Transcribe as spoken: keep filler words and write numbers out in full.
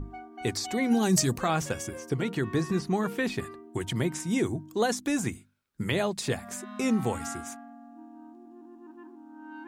It streamlines your processes to make your business more efficient, which makes you less busy. Mail checks, invoices,